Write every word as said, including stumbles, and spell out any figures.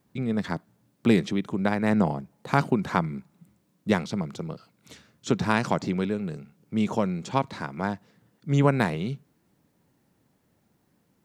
ยิ่งนี้นะครับเปลี่ยนชีวิตคุณได้แน่นอนถ้าคุณทำอย่างสม่ำเสมอสุดท้ายขอทิ้งไว้เรื่องหนึ่งมีคนชอบถามว่ามีวันไหน